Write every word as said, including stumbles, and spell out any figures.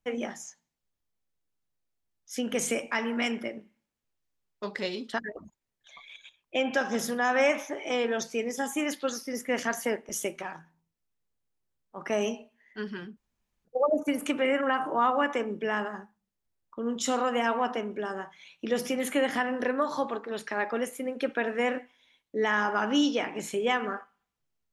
días sin que se alimenten. Ok. ¿Sabes? Entonces, una vez eh, los tienes así, después los tienes que dejar secar. ¿Ok? Uh-huh. Luego los tienes que pedir una agua templada, con un chorro de agua templada. Y los tienes que dejar en remojo porque los caracoles tienen que perder la babilla, que se llama,